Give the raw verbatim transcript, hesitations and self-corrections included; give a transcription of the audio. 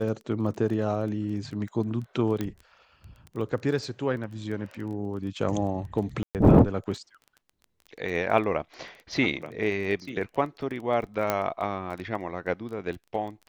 esperto in materiali, semiconduttori, volevo capire se tu hai una visione più, diciamo, completa della questione. Eh, allora, sì, Allora, eh, sì. per quanto riguarda ah, diciamo, la caduta del ponte